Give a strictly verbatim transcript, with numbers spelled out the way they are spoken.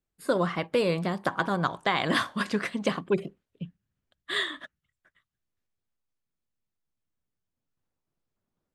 次我还被人家砸到脑袋了，我就更加不想。